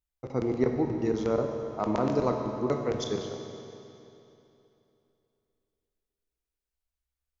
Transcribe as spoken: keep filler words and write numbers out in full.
Una família burgesa amant de la cultura francesa.